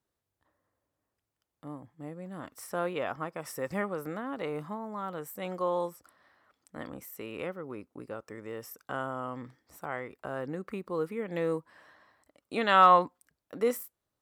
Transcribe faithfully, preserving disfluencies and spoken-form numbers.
Oh, maybe not. So yeah, like I said, there was not a whole lot of singles. Let me see. Every week we go through this. Um, sorry, uh, new people. If you're new, you know, this